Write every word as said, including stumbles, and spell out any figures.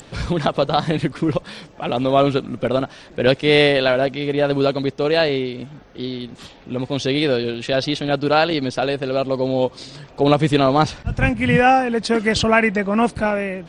Una patada en el culo, hablando mal, perdona, pero es que la verdad es que quería debutar con victoria y, y lo hemos conseguido. Yo soy así, soy natural y me sale celebrarlo como, como un aficionado más. La tranquilidad, el hecho de que Solari te conozca, de